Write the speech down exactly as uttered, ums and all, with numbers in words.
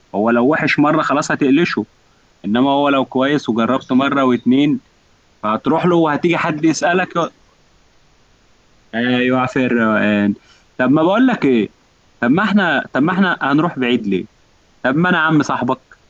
هو لو وحش مره خلاص هتقلشه، انما هو لو كويس وجربت مره واتنين فهتروح له وهتيجي حد يسالك. ايوه في الروقان. طب ما بقول لك ايه، طب ما احنا طب ما احنا هنروح بعيد ليه؟ طب ما انا عم صاحبك